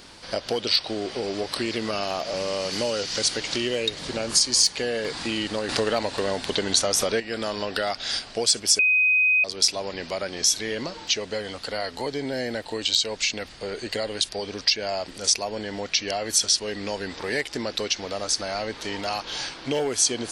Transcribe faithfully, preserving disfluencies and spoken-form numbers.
podršku u okvirima nove perspektive financijske i novih programa koje imamo putem Ministarstva regionalnog, posebice razvoj Slavonije, Baranje i Srijema, će objavljeno kraja godine i na koji će se općine i gradovi iz područja Slavonije moći javiti sa svojim novim projektima. To ćemo danas najaviti na novoj sjednici